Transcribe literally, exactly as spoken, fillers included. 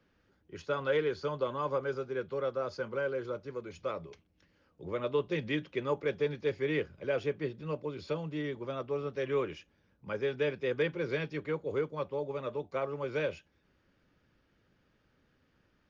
está na eleição da nova mesa diretora da Assembleia Legislativa do Estado. O governador tem dito que não pretende interferir, aliás, repetindo a posição de governadores anteriores, mas ele deve ter bem presente o que ocorreu com o atual governador Carlos Moisés,